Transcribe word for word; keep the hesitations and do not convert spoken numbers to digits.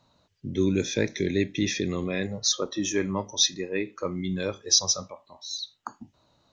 D'où le fait que l'épiphénomène soit usuellement considéré comme mineur et sans importance.